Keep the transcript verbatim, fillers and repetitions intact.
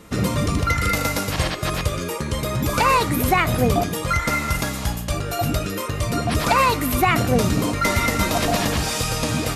Exactly. Exactly.